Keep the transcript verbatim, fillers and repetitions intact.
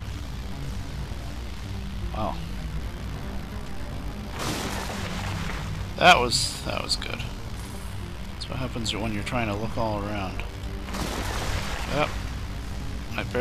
Wow. That was that was good. That's what happens when you're trying to look all around. Yep. I